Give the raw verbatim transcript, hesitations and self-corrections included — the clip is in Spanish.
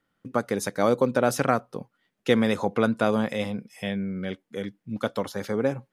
que les acabo de contar hace rato, que me dejó plantado en, en el, el, un catorce de febrero.